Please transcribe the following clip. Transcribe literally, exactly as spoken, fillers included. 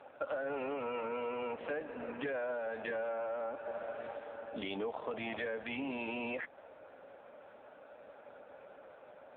سجاجا لنخرج به